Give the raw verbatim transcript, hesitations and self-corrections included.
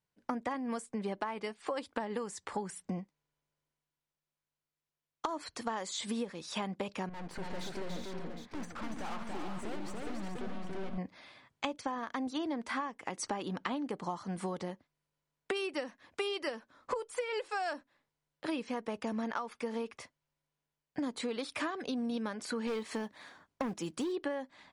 Und dann mussten wir beide furchtbar losprusten. Oft war es schwierig, Herrn Beckermann zu verstehen. Das konnte auch für ihn selbst unangenehm werden. Etwa an jenem Tag, als bei ihm eingebrochen wurde. »Biede, Biede, Hutshilfe!« rief Herr Beckermann aufgeregt. Natürlich kam ihm niemand zu Hilfe, und die Diebe